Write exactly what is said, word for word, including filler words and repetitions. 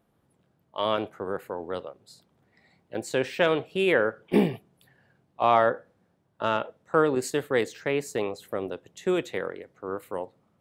on peripheral rhythms. And so shown here are uh, per luciferase tracings from the pituitary, a peripheral